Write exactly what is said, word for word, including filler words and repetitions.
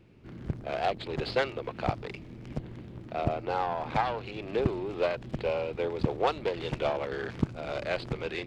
uh, actually to send them a copy. Uh, now, how he knew that uh, there was a one million dollar uh, estimate in